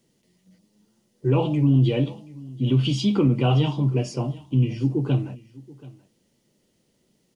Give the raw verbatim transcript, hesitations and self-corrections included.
Lors du mondial, il officie comme gardien remplaçant et ne joue aucun match.